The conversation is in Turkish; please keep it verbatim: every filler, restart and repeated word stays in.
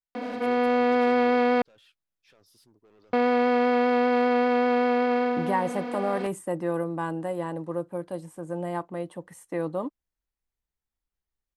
Belki o taraftaki kadar şanslısın bu konuda. Gerçekten öyle hissediyorum ben de. Yani bu röportajı sizinle yapmayı çok istiyordum.